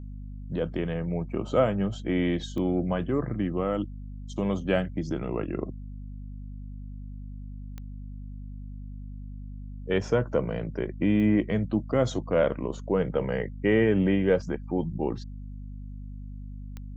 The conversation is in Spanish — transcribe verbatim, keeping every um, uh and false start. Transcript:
ya tiene muchos años y su mayor rival son los Yankees de Nueva York. Exactamente. Y en tu caso, Carlos, cuéntame, ¿qué ligas de fútbol